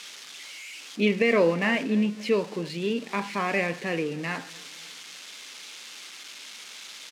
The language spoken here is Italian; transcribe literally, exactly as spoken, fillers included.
Il Verona iniziò così a fare altalena